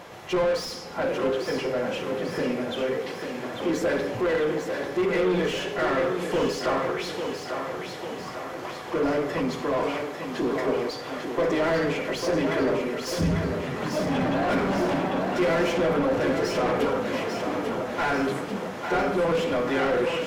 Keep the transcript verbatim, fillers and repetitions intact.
Joyce had Joyce's intervention, he said, where the English are full stoppers, without things brought to a close, but the Irish are semi-kilometres. The Irish never know when to stop. And that notion of the Irish